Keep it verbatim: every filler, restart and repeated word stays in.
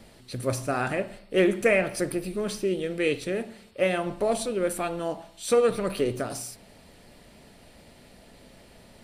ci può stare, e il terzo che ti consiglio invece è un posto dove fanno solo croquetas.